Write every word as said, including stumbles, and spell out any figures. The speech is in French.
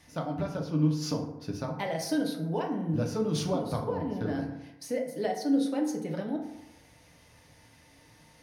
Ça remplace la Sonos cent, c'est ça? Ah, la Sonos One. La Sonos One, pardon. C'est vrai. C'est, la Sonos One, c'était vraiment